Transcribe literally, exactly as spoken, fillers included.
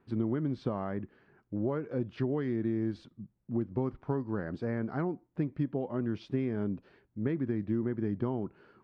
and the women's side, what a joy it is with both programs. And I don't think people understand, maybe they do, maybe they don't,